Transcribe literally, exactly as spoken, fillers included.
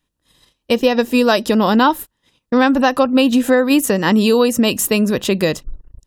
If you ever feel like you're not enough, remember that God made you for a reason, and he always makes things which are good.